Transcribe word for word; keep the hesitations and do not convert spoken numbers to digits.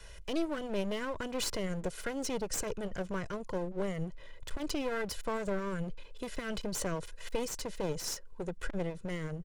Anyone may now understand the frenzied excitement of my uncle when, twenty yards farther on, he found himself face to face with a primitive man.